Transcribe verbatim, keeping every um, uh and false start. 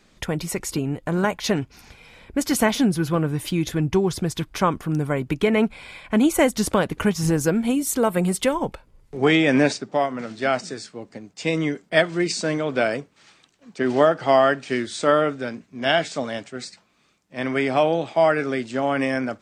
twenty sixteen election. Mister Sessions was one of the few to endorse Mister Trump from the very beginning, and he says despite the criticism, he's loving his job. We in this Department of Justice will continue every single day to work hard to serve the national interest, and we wholeheartedly join in the